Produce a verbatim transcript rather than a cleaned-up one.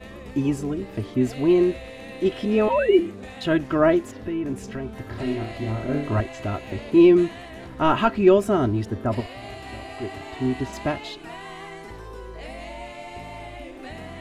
easily for his win. Ikinyo showed great speed and strength to clean up Yaro. Great start for him. Uh, Hakuyozan used the double grip to dispatch